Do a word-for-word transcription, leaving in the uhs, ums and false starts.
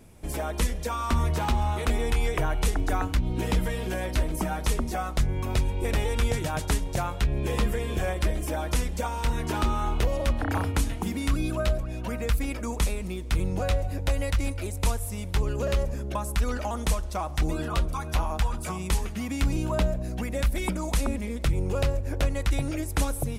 Ya chicha, ya, yene ya chicha, living legends ya chicha, yene ya chicha, living legends ya chicha, ya. Oh, ah, baby we way, we the feed do anything way, anything is possible way, but still untouchable. Ah, see, baby we way, we the feed do anything way, anything is possible.